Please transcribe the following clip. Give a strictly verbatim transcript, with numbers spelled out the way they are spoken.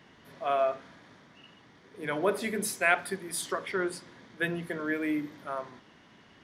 uh, you know, once you can snap to these structures, then you can really um,